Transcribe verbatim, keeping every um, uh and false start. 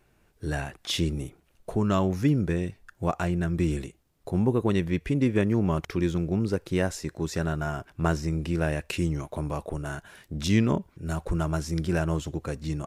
la chini. Kuna uvimbe wa aina mbili. Kumbuka kwenye vipindi vya nyuma tulizungumza kiasi kuhusiana na mazingira ya kinywa, kwamba kuna jino na kuna mazingira yanayozunguka jino